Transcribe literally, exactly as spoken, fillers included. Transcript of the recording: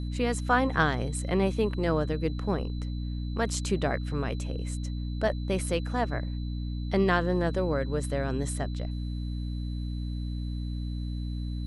She has fine eyes, and I think no other good point. Much too dark for my taste, but they say clever, and not another word was there on the subject.